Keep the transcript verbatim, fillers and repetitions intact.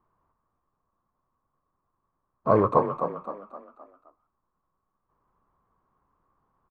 ايوه طبعا.